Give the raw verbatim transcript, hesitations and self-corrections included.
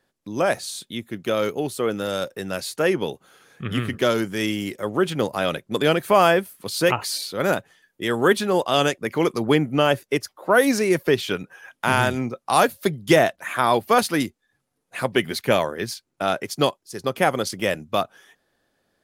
less, you could go also in the in their stable. Mm-hmm. You could go the original Ionic, not the Ionic five or six. Ah. I don't know. The original Ionic, they call it the Wind Knife. It's crazy efficient. Mm-hmm. And I forget how, firstly, how big this car is. Uh, it's not it's not cavernous again, but